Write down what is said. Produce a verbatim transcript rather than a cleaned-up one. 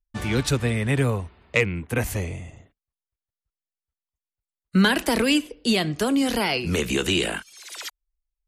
veintiocho de enero en trece. Marta Ruiz y Antonio Ray. Mediodía.